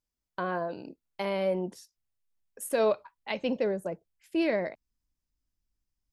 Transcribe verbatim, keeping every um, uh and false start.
Um, and so I think there was like fear